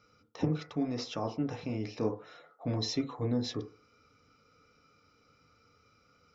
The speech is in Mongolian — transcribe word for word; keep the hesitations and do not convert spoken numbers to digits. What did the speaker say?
Тамхи түүнээс ч олон дахин илүү хүмүүсийг хөнөөн сүйтгэж